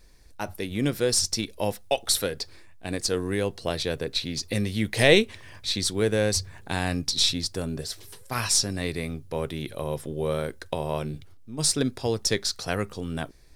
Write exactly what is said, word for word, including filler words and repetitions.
at the University of Oxford. And it's a real pleasure that she's in the U K. She's with us, and she's done this fascinating body of work on Muslim politics, clerical network.